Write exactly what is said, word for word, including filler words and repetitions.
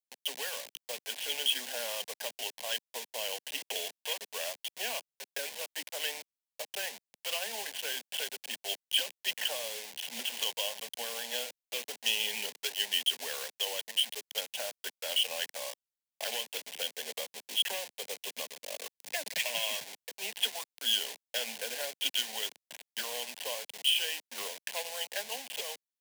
to wear it. But as soon as you have a couple of high-profile people photographed, yeah, it ends up becoming a thing. But I always say, say to people, just because Missus Obama's wearing it doesn't mean that you need to wear it, though I think she's a fantastic fashion icon. I won't say the same thing about Missus Trump, but that's another matter. Um, it needs to work for you, and it has to do with your own size and shape, your own coloring, and also